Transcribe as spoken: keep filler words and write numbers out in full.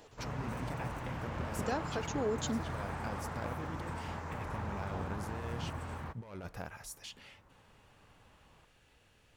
Да, хочу очень. از طرف دیگه احتمال عوارضش بالاتر هستش.